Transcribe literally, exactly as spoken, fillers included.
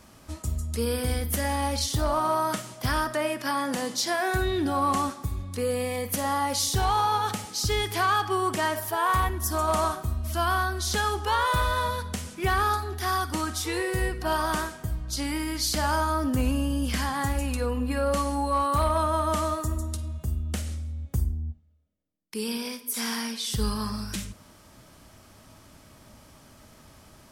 别再说他背叛了承诺，别再说是他不该犯错，放手吧，让他过去吧，至少你还拥有我。别再说